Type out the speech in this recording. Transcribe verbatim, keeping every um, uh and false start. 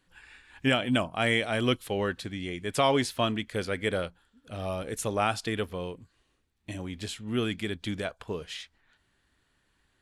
Yeah, no, I, I look forward to the eighth. It's always fun because I get a, uh, it's the last day to vote, and we just really get to do that push.